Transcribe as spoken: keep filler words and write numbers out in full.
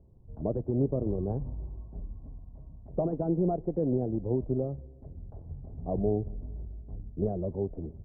मते चिन्नी पारुन ना तमे गांधी मार्केट निया लिभौथिल आ मु निया लगौथिली